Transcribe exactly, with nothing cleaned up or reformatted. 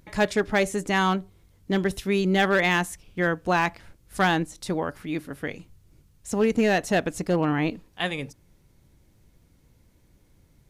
cut your prices down. Number three, never ask your black friends to work for you for free. So what do you think of that tip? It's a good one, right? I think it's